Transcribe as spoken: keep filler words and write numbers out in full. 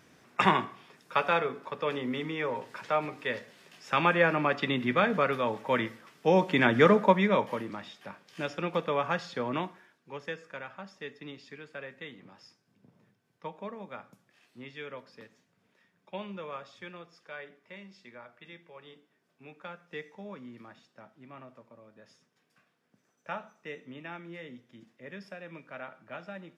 語ることに耳を傾け、サマリアの町にリバイバルが起こり、大きな喜びが起こりました。そのことははち章のご節からはち節に記されています。ところがにじゅうろく節、今度は主の使い天使がピリポに向かってこう言いました。今のところです。立って南へ行き、エルサレムからガザに